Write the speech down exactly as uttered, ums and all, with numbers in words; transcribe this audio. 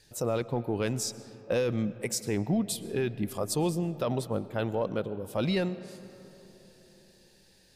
Internationale Konkurrenz ähm, extrem gut. Äh, die Franzosen, da muss man kein Wort mehr drüber verlieren.